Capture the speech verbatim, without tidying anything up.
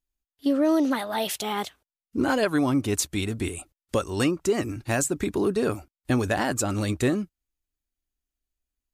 You ruined my life, Dad. Not everyone gets B two B, but LinkedIn has the people who do. And with ads on LinkedIn...